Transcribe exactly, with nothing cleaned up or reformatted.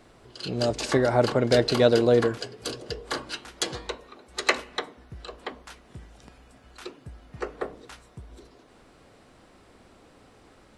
And I'll have to figure out how to put them back together later.